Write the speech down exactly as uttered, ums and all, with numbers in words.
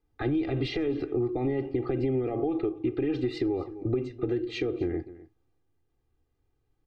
Они обещают выполнять необходимую работу и прежде всего быть подотчетными.